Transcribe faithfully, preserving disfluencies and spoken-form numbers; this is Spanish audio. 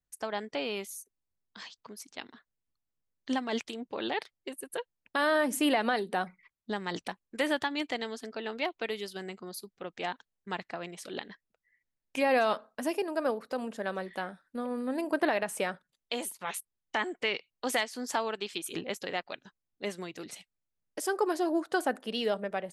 restaurante es, ay, ¿cómo se llama? La Maltín Polar, ¿es esa? Ah, sí, la Malta. La Malta. De esa también tenemos en Colombia, pero ellos venden como su propia marca venezolana. Claro, sabes que nunca me gustó mucho la Malta. No, no le encuentro la gracia. Es bastante, o sea, es un sabor difícil, estoy de acuerdo. Es muy dulce. Son como esos gustos adquiridos, me parece.